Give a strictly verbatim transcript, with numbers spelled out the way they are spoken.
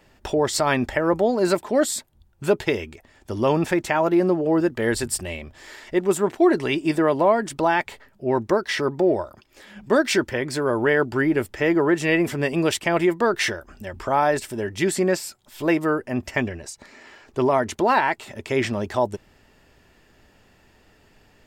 Porcine parable is, of course, the pig, the lone fatality in the war that bears its name. It was reportedly either a large black or Berkshire boar. Berkshire pigs are a rare breed of pig originating from the English county of Berkshire. They're prized for their juiciness, flavor, and tenderness. The large black, occasionally called the